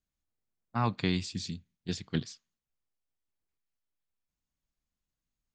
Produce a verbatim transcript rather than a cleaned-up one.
Ah, ok, sí, sí, ya sé cuál es.